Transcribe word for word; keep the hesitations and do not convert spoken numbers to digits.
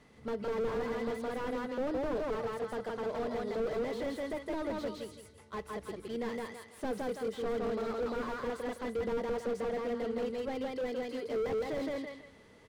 Maglalaanan ng mas maraming pondo para sa pagkakaroon ng low emissions technologies at sa Pilipinas, substitution ng mga umaatras na kandidato sa darating ng May twenty twenty-two election